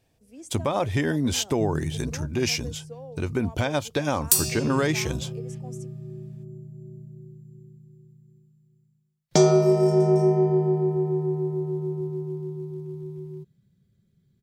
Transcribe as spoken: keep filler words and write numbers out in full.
It's about hearing the stories and traditions that have been passed down for generations.